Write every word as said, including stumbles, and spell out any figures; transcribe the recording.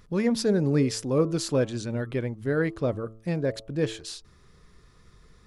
Williamson and Lease load the sledges and are getting very clever and expeditious.